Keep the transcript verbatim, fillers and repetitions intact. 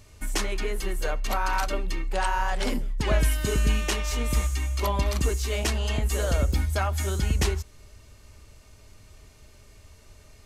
Niggas is a problem, you got it. West Philly bitches, gon' put your hands up. South Philly bitches.